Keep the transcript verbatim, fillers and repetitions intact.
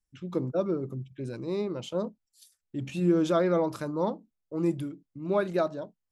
tout comme d'hab, euh, comme toutes les années, machin. Et puis, euh, j'arrive à l'entraînement, on est deux. Moi et le gardien.